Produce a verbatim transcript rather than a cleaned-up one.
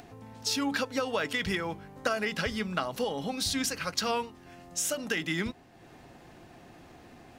超級優惠機票帶你體驗南方航空舒適客艙，新地點